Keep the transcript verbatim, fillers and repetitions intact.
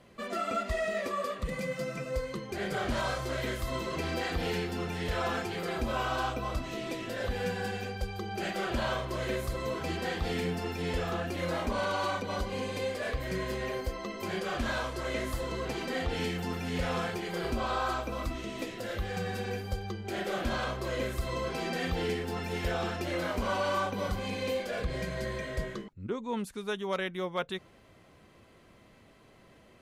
Ndugu msikilizaji wa Radio Vatican,